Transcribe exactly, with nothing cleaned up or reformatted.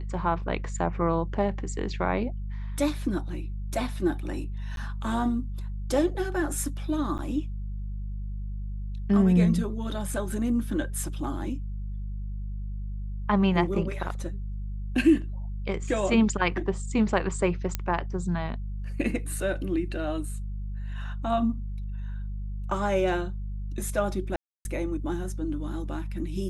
to have like several purposes, right? Definitely, definitely. Um, don't know about supply. Mm. Are we going to award ourselves an infinite supply? I mean, or I think we have to. It seems like this seems like the safest bet, doesn't it? It certainly does. Um, I uh, started playing this game with my husband a while back, and he